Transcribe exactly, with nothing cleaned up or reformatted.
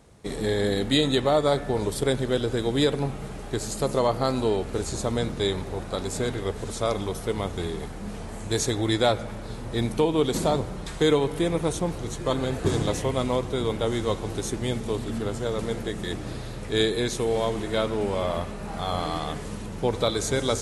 Eh, bien llevada con los tres niveles de gobierno, que se está trabajando precisamente en fortalecer y reforzar los temas de, de seguridad en todo el estado. Pero tienes razón, principalmente en la zona norte, donde ha habido acontecimientos, desgraciadamente, que eh, eso ha obligado a, a fortalecer la